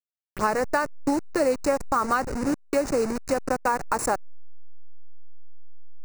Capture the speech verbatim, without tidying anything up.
भारतात खूप तरेचे फामाद नृत्य शैलीचे प्रकार आसात.